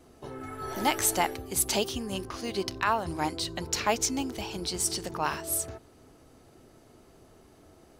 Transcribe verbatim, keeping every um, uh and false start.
The next step is taking the included Allen wrench and tightening the hinges to the glass.